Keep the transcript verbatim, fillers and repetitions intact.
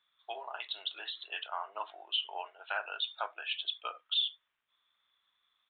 All items listed are novels or novellas published as books.